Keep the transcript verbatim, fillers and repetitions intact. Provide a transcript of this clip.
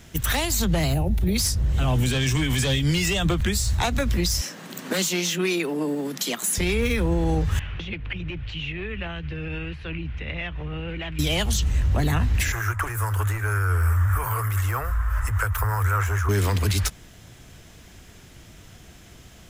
C'est treize, ben, en plus. Alors, vous avez joué, vous avez misé un peu plus ? Un peu plus. Ben, j'ai joué au tiercé, au... J'ai pris des petits jeux, là, de solitaire, euh, la Vierge, voilà. Je joue tous les vendredis le Euro Million, et puis autrement, là, je jouais vendredi